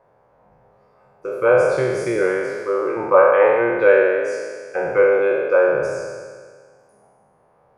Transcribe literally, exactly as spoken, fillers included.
The first two series were written by Andrew Davies and Bernadette Davis.